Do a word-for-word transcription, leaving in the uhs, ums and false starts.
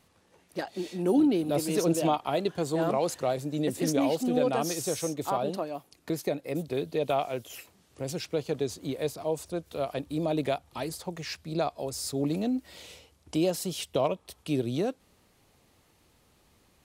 Ja, No-Name Lassen Sie uns wäre. mal eine Person ja. rausgreifen, die in dem es Film ja auftritt. Der Name ist ja schon gefallen. Abenteuer. Christian Emde, der da als Pressesprecher des I S auftritt, ein ehemaliger Eishockeyspieler aus Solingen, der sich dort geriert